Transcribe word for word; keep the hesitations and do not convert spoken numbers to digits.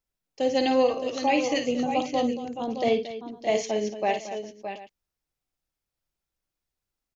Doedden nhw chwaith ddim yn fodlon ond deud beth oedd gwerth.